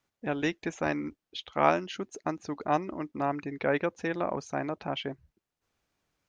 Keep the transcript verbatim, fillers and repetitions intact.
Er legte seinen Strahlenschutzanzug an und nahm den Geigerzähler aus seiner Tasche.